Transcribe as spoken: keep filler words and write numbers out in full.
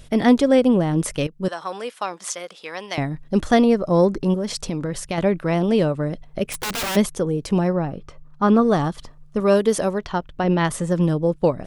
An undulating landscape with a homely farmstead here and there, and plenty of old English timber scattered grandly over it, extended mistily to my right. On the left, the road is overtopped by masses of noble forest.